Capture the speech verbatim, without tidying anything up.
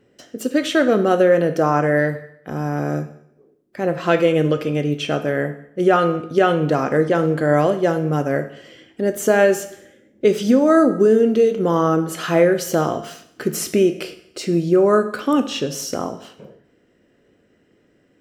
It's a picture of a mother and a daughter, uh, kind of hugging and looking at each other. A young, young daughter, young girl, young mother. And it says, if your wounded mom's higher self could speak to your conscious self,